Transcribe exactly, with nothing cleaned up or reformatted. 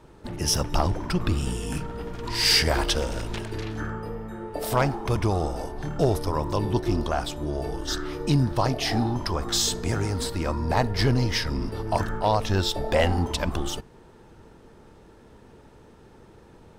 is about to be shattered. Frank Beddor, author of The Looking Glass Wars, invites you to experience the imagination of artist Ben Templesmith.